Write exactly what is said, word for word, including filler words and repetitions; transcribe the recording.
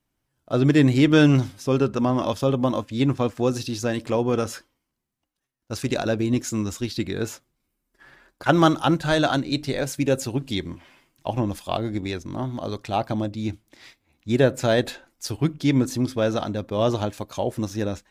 Also mit den Hebeln sollte man auf, sollte man auf jeden Fall vorsichtig sein. Ich glaube, dass das für die allerwenigsten das Richtige ist. Kann man Anteile an E T Fs wieder zurückgeben? Auch noch eine Frage gewesen, ne? Also klar kann man die jederzeit zurückgeben, beziehungsweise an der Börse halt verkaufen. Das ist ja das